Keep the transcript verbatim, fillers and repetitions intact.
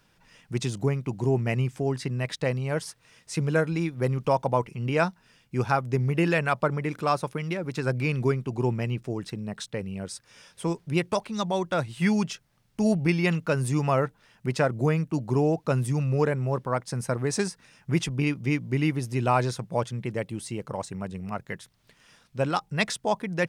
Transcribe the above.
which is going to grow many folds in next ten years. Similarly, when you talk about India, you have the middle and upper middle class of India, which is again going to grow many folds in next ten years. So we are talking about a huge two billion consumer, which are going to grow, consume more and more products and services, which be, we believe is the largest opportunity that you see across emerging markets. The la- next pocket that